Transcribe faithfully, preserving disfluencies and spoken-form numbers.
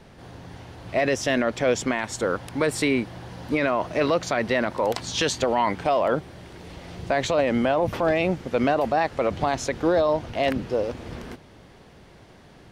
Edison or Toastmaster. But see, you know, it looks identical. It's just the wrong color. It's actually a metal frame with a metal back but a plastic grill, and the